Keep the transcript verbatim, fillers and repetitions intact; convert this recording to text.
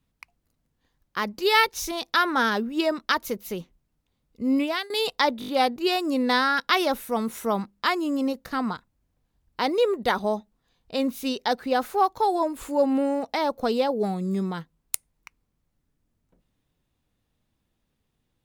Adeɛ akye ama wiem atete. Nnua ne aduradeɛ nyinaa ayɛ frɔmfrɔm anyinyin kama. Anim da hɔ, enti akuafoɔ kɔ wɔn mfuo mu rekɔyɛ wɔn nnwuma.